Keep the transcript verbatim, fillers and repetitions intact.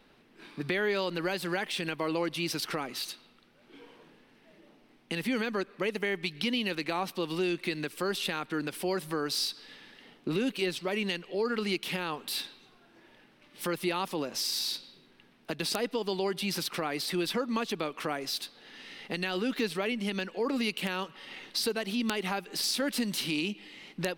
the burial and the resurrection of our Lord Jesus Christ. And if you remember, right at the very beginning of the Gospel of Luke, in the first chapter, in the fourth verse, Luke is writing an orderly account for Theophilus, a disciple of the Lord Jesus Christ, who has heard much about Christ. And now Luke is writing him an orderly account so that he might have certainty that